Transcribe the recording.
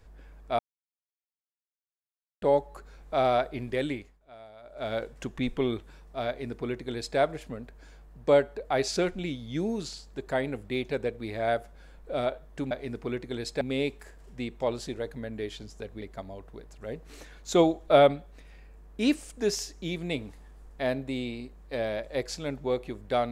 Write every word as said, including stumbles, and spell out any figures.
uh, talk uh, in Delhi uh, uh, to people uh, in the political establishment, but I certainly use the kind of data that we have uh, to in the political establishment make the policy recommendations that we come out with, right? So um, if this evening and the uh, excellent work you've done